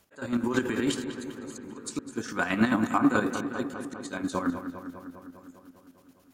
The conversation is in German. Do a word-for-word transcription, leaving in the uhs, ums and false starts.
Weiterhin wurde berichtet, dass die Wurzeln für Schweine und andere Tiere giftig sein sollen.